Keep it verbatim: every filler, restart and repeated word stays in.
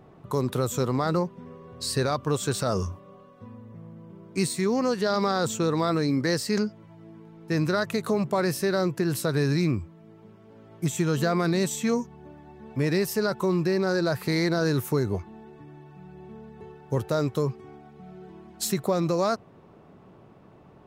contra su hermano, será procesado. Y si uno llama a su hermano imbécil, tendrá que comparecer ante el Sanedrín. Y si lo llama necio, merece la condena de la gehenna del fuego. Por tanto, si cuando va